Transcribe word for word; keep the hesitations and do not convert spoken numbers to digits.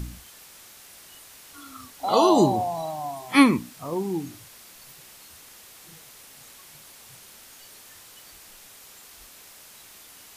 Oh. Mm. Oh.